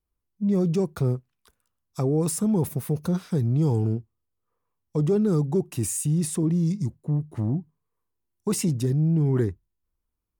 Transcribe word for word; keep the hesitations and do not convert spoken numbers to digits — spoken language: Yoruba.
Ní ọjọ́ kan, àwọ̀ sánmọ̀ funfun kan hàn ní ọ̀run. Ọjọ́ náà gòkè sí sórí ìkùùkuu, ó sì jẹ́ nínú rẹ̀.